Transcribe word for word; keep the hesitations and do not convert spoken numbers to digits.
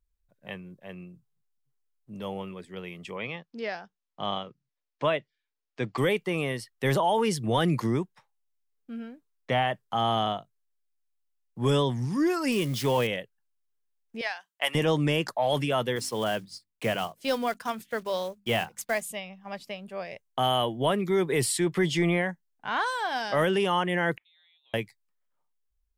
and and no one was really enjoying it. Yeah. Uh, but the great thing is there's always one group mm-hmm. that uh will really enjoy it. Yeah. And it'll make all the other celebs get up. Feel more comfortable yeah. expressing how much they enjoy it. Uh, one group is Super Junior. Ah. Early on in our like